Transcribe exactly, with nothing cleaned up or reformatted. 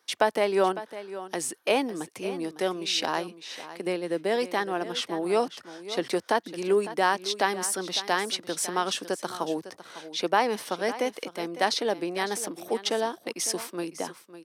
המשפט העליון, אז אין מתאים יותר משי כדי לדבר איתנו על המשמעויות של טיוטת גילוי דעת שתיים עשרים ושתיים שפרסמה רשות התחרות, שבה היא מפרטת את העמדה שלה בעניין הסמכות שלה לאיסוף מידע.